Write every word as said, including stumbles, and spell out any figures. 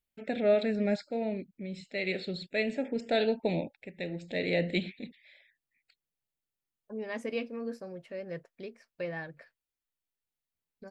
terror, es más como misterio, suspenso, justo algo como que te gustaría a ti. A mí una serie que me gustó mucho de Netflix fue Dark.